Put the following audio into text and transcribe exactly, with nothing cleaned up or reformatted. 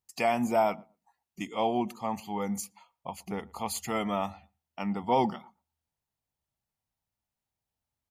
stands out the old confluence of the Kostroma and the Volga.